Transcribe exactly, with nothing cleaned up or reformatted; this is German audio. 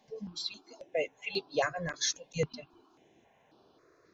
Kompositmusik bei Philipp Jarnach studierte.